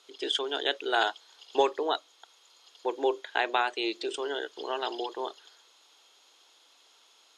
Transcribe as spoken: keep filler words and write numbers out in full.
chữ số nhỏ nhất là một đúng không ạ? một một hai ba thì chữ số nhỏ nhất của nó là một đúng không ạ?